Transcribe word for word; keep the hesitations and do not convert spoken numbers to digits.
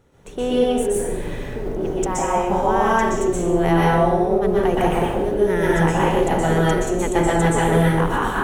ที่หยิบใจเพราะว่าจริงๆแล้วมันไปไกลเรื่องงานใช่แต่ว่าจริงๆอาจารย์จะงานหลักค่ะ